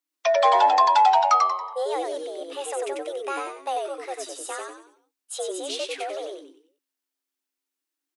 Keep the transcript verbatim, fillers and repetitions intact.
您有一笔配送中订单被顾客取消，请及时处理。